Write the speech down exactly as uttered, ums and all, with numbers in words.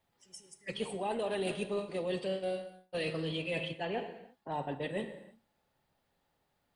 Sí, sí, estoy aquí jugando ahora en el equipo que he vuelto de cuando llegué aquí a Italia, a Valverde.